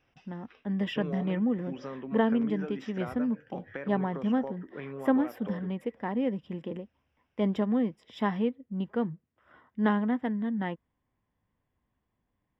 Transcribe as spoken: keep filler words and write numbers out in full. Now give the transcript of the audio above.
अंधश्रद्धा निर्मूलन, ग्रामीण जनतेची व्यसनमुक्ती या माध्यमातून समाज सुधारणेचे कार्य देखील केले. त्यांच्यामुळेच शाहीर निकम नागनाथांना नाईक